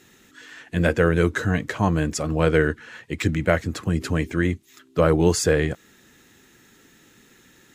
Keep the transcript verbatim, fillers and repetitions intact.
and that there are no current comments on whether it could be back in twenty twenty-three, though I will say